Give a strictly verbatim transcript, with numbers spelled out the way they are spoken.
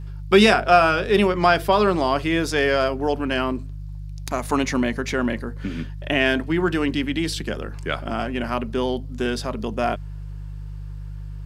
But yeah, uh, anyway, my father-in-law, he is a uh, world-renowned uh, furniture maker, chair maker, mm-hmm. and we were doing D V Ds together. Yeah. Uh, you know, how to build this, how to build that.